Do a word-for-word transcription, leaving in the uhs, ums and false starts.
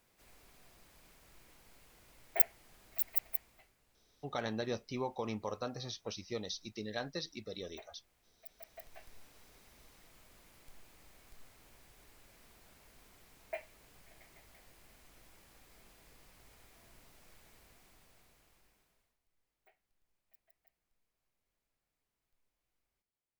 Un calendario activo con importantes exposiciones itinerantes y periódicas.